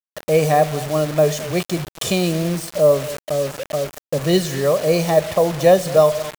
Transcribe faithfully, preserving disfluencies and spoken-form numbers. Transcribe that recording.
Ahab was one of the most wicked kings of, of, of, of Israel. Ahab told Jezebel